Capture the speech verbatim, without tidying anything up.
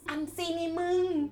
อันซีนี่มึง